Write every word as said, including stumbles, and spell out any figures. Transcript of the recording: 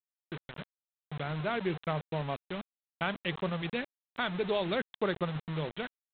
benzer bir transformasyon hem ekonomide hem de doğal olarak spor ekonomisinde olacak.